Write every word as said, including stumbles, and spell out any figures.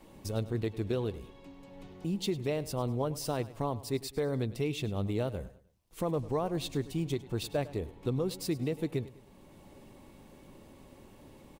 is unpredictability. Each advance on one side prompts experimentation on the other. From a broader strategic perspective, the most significant